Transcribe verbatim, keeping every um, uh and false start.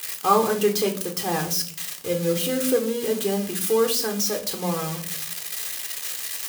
I'll undertake the task, and you'll hear from me again before sunset tomorrow.